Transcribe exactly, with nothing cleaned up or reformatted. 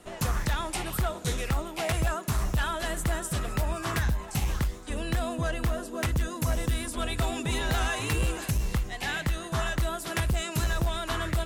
Drop down to the floor, bring it all the way up. Now let's dance till the morning light. You know what it was, what it do, what it is, what it gon' be like. And I do what I does when I can, when I want, and I'm gonna